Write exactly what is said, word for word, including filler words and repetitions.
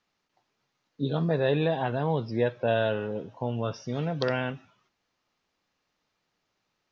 ایران به دلیل عدم عضویت در کنوانسیون برن